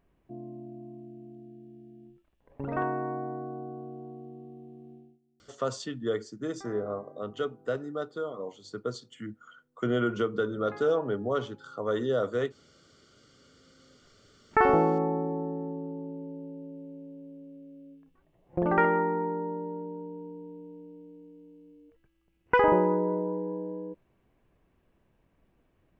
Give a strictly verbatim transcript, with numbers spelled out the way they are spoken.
Facile d'y accéder, c'est un, un job d'animateur. Alors, je ne sais pas si tu connais le job d'animateur, mais moi, j'ai travaillé avec